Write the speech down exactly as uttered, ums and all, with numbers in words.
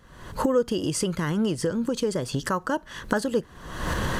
khu đô thị sinh thái nghỉ dưỡng vui chơi giải trí cao cấp và du lịch.